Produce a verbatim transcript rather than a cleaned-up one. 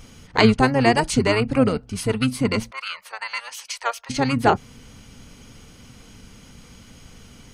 aiutandole ad accedere ai prodotti, servizi ed esperienza delle due società specializzate.